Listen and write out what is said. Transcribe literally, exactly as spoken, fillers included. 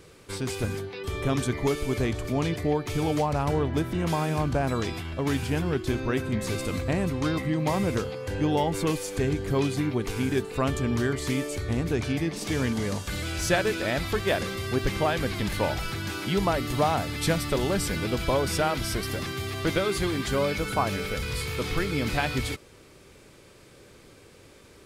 System comes equipped with a twenty-four kilowatt hour lithium-ion battery, a regenerative braking system, and rear view monitor. You'll also stay cozy with heated front and rear seats and a heated steering wheel. Set it and forget it with the climate control. You might drive just to listen to the Bose sound system. For those who enjoy the finer things, the premium package